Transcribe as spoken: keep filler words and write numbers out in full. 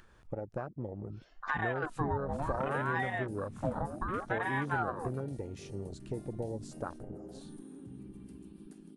But at that moment, no fear of falling in of the roof, or even an inundation was capable of stopping us.